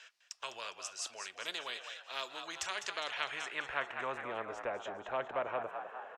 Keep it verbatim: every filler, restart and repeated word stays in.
Oh, well, it was this morning. But anyway, uh, we talked about how his impact goes beyond the statue. We talked about how the